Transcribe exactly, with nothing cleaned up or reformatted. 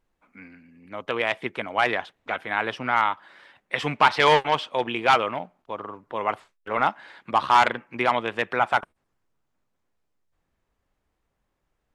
no te voy a decir que no vayas, que al final es una es un paseo obligado, ¿no? Por, por Barcelona, bajar, digamos, desde Plaza